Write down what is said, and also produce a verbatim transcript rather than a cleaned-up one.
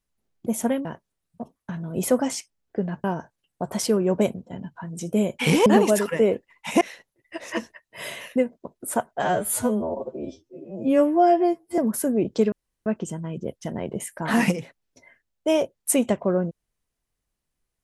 で、それが、あの、忙しくなったら私を呼べみたいな感じで呼ばれて、でさあその呼ばれてもすぐ行けるわけじゃないでじゃないですか。はい、で着いた頃に